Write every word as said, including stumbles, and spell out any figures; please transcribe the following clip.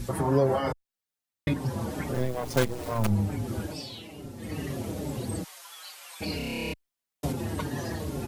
For a little while. It ain't gonna take long.